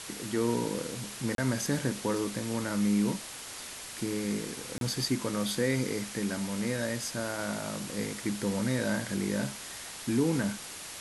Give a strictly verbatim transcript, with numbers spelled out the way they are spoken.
Yo, mira, me hace recuerdo, tengo un amigo que no sé si conoces este, la moneda, esa eh, criptomoneda en realidad, Luna.